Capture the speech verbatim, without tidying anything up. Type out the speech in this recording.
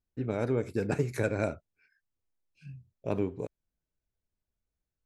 今あるわけじゃないから、あの、